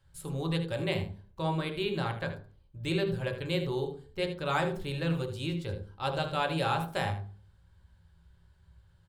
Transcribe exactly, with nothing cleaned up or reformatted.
समूह् दे कन्नै कामेडी नाटक दिल धड़कने दो ते क्राइम थ्रिलर वजीर च अदाकारी आस्तै